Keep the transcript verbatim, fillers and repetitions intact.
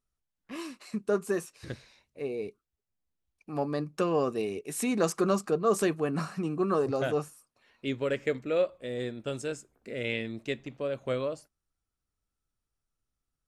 Entonces, eh, momento de... Sí, los conozco, no soy bueno, ninguno de los dos. Y por ejemplo, eh, entonces, ¿en qué tipo de juegos